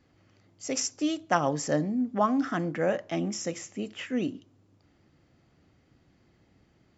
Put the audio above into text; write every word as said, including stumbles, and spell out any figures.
sixty thousand one hundred and sixty-three